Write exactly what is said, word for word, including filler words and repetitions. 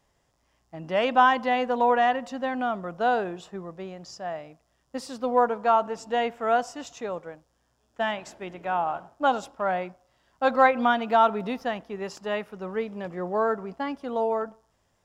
And day by day the Lord added to their number those who were being saved. This is the word of God this day for us, His children. Thanks be to God. Let us pray. O great and mighty God, we do thank You this day for the reading of Your word. We thank You, Lord,